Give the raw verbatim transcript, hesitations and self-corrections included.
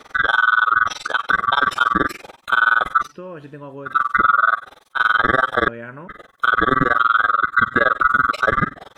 Esto, a ver si tengo algo de... Todavía no.